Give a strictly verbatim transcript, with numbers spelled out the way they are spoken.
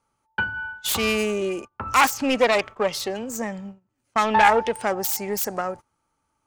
She asked me the right questions and found out if I was serious about